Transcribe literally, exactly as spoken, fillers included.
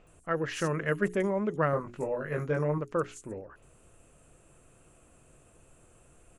I was shown everything on the ground floor and then on the first floor.